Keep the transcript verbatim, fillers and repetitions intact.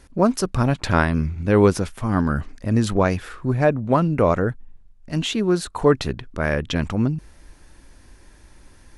Once upon a time there was a farmer and his wife who had one daughter, and she was courted by a gentleman.